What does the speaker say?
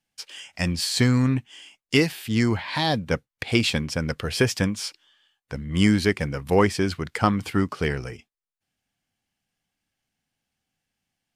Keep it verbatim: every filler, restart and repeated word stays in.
And soon, if you had the patience and the persistence, the music and the voices would come through clearly.